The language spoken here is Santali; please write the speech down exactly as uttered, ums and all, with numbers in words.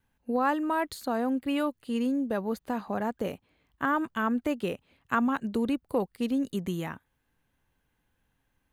ᱳᱣᱟᱞᱢᱟᱨᱴ ᱥᱵᱚᱭᱝᱠᱨᱤᱭᱚ ᱠᱤᱨᱤᱧ ᱵᱮᱵᱥᱛᱟ ᱦᱚᱨᱟᱛᱮ ᱟᱢ ᱟᱢᱛᱮᱜᱮ ᱟᱢᱟᱜ ᱫᱩᱨᱤᱵ ᱠᱚ ᱠᱤᱨᱤᱧ ᱤᱫᱤᱭᱟ ᱾